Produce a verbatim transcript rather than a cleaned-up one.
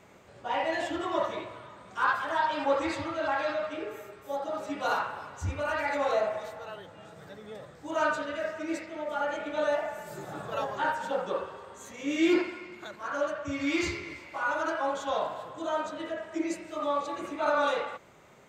বাইবেলে শুধু মথি, আপনারা এই মথি শুরুতে লাগাইলো কি? প্রথম সিবা। সিবারা কাকে বলে? কুরআন শরীফের ত্রিশতম পারাকে কি বলে? আট শব্দ। সি মানে হলো ত্রিশ, পারা মানে অংশ। কুরআন শরীফের ত্রিশতম অংশকে সিবারা বলে।